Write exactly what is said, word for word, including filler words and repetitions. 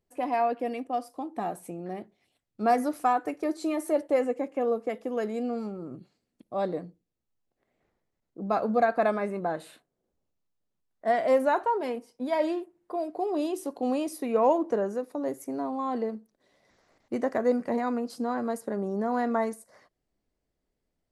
que a real é que eu nem posso contar, assim, né. Mas o fato é que eu tinha certeza que aquilo que aquilo ali não olha, o ba o buraco era mais embaixo. É, exatamente. E aí, com com isso com isso e outras, eu falei assim: "Não, olha, vida acadêmica realmente não é mais para mim, não é mais".